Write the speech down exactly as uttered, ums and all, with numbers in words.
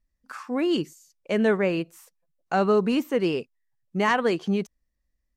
increase in the rates of obesity. Natalie, can you